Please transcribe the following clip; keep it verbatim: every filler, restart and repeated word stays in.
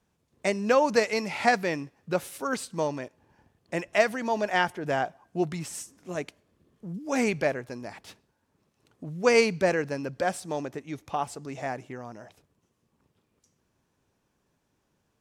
And know that in heaven, the first moment and every moment after that will be like way better than that. Way better than the best moment that you've possibly had here on earth.